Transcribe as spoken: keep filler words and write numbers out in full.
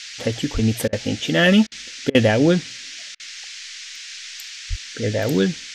Tehetjük, hogy mit szeretnénk csinálni. Például, például